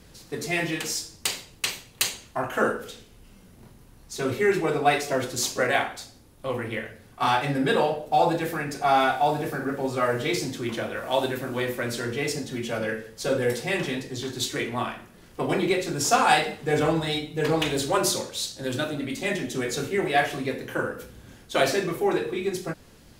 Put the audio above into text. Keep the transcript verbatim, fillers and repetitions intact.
the tangents are curved. So here's where the light starts to spread out over here. Uh, in the middle, all the different uh, all the different ripples are adjacent to each other. All the different wavefronts are adjacent to each other, so their tangent is just a straight line. But when you get to the side, there's only there's only this one source, and there's nothing to be tangent to it. So here we actually get the curve. So I said before that Huygens